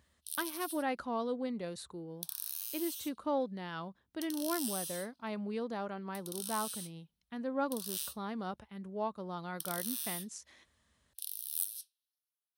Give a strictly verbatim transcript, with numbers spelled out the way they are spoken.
I have what I call a window school. It is too cold now, but in warm weather I am wheeled out on my little balcony, and the Ruggleses climb up and walk along our garden fence